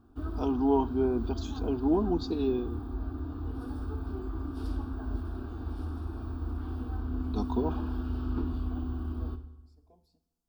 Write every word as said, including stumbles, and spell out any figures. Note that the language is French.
Un joueur versus un joueur ou c'est... D'accord.